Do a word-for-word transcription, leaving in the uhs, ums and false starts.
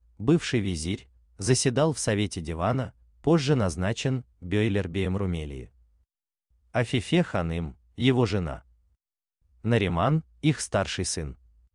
бывший визирь, заседал в совете дивана, позже назначен Бейлербеем Румелии. Афифе ханым, его жена. Нариман, их старший сын.